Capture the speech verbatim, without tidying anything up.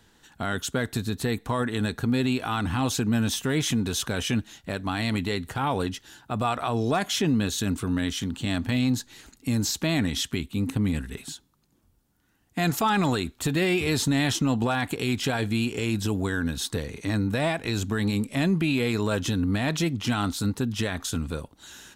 are expected to take part in a Committee on House Administration discussion at Miami-Dade College about election misinformation campaigns in Spanish-speaking communities. And finally, today is National Black H I V AIDS Awareness Day, and that is bringing N B A legend Magic Johnson to Jacksonville.